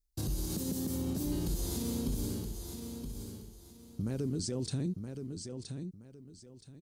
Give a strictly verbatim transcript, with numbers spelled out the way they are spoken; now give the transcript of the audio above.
Mademoiselle Tang, Mademoiselle Tang, Mademoiselle Tang.